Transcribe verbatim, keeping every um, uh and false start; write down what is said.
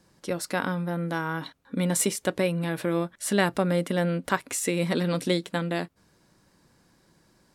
Jag ska använda mina sista pengar för att släpa mig till en taxi eller något liknande.